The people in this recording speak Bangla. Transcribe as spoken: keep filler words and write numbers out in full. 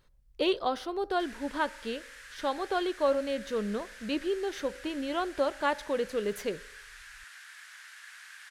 এই অসমতল ভূভাগকে সমতলীকরণের জন্য বিভিন্ন শক্তি নিরন্তর কাজ করে চলেছে।